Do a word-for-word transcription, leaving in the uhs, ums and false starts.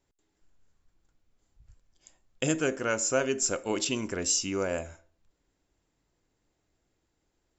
эта красавица очень красивая